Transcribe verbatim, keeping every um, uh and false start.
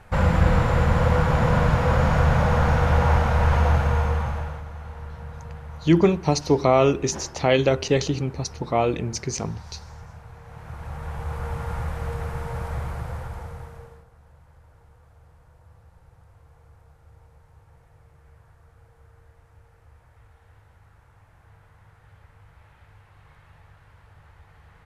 Jugendpastoral ist Teil der kirchlichen Pastoral insgesamt.